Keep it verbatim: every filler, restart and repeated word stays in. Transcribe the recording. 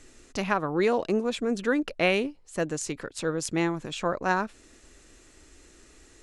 To have a real Englishman's drink, eh? Said the Secret Service man with a short laugh.